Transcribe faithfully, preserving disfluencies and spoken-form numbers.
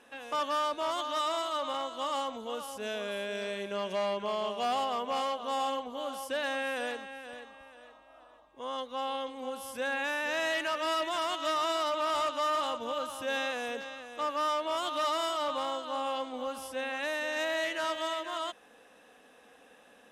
آقام آقام آقام حسین آقام آقام آقام حسین آقام حسین آقام آقام آقام حسین آقام آقام آقام حسین